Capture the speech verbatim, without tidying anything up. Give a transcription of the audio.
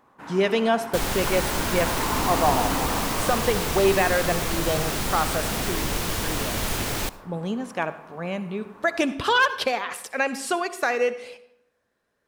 giving us the biggest gift of all. Something way better than eating processed food ingredients. Melina's got a brand new frickin' podcast, and I'm so excited.